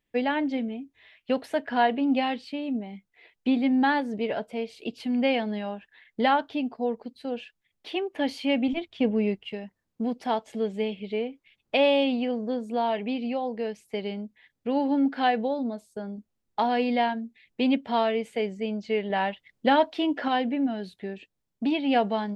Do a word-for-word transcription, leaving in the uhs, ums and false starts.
Eğlence mi, yoksa kalbin gerçeği mi? Bilinmez bir ateş içimde yanıyor. Lakin korkutur. Kim taşıyabilir ki bu yükü? Bu tatlı zehri. Ey yıldızlar, bir yol gösterin. Ruhum kaybolmasın. Ailem beni Paris'e zincirler. Lakin kalbim özgür. Bir yabancı